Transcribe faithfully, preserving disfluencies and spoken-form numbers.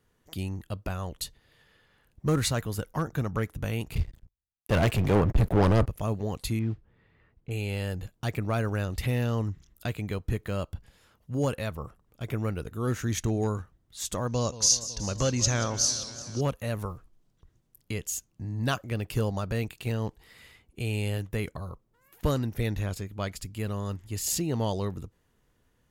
about motorcycles that aren't going to break the bank, that I can go and pick one up if I want to, and I can ride around town. I can go pick up whatever. I can run to the grocery store, Starbucks, to my buddy's house, whatever. It's not going to kill my bank account, and they are fun and fantastic bikes to get on. You see them all over the